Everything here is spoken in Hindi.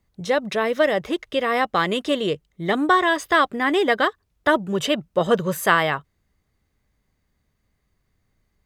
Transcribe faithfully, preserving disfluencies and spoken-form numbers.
जब ड्राइवर अधिक किराया पाने के लिए लंबा रास्ता अपनाने लगा तब मुझे बहुत गुस्सा आया।